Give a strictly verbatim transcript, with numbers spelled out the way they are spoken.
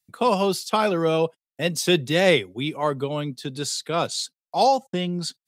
co-host Tyler O, and today we are going to discuss all things